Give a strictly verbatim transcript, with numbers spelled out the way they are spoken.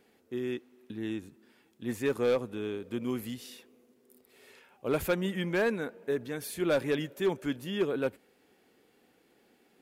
et les, les erreurs de, de nos vies. Alors, la famille humaine est bien sûr la réalité, on peut dire, la